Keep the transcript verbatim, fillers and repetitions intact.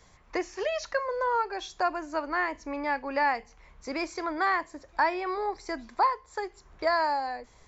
Ты слишком много, чтобы загнать меня гулять. Тебе семнадцать, а ему все двадцать пять.